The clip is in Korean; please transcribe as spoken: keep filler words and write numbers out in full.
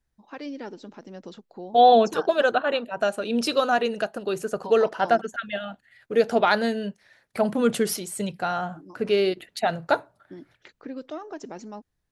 할인이라도 좀 받으면 더 좋고. 어, 그렇지 않아? 조금이라도 할인 받아서 임직원 할인 같은 거 있어서 어, 그걸로 어, 받아서 어. 사면 우리가 더 많은 경품을 줄 수 있으니까 어. 그게 좋지 않을까? 음. 그리고 또 한 가지 마지막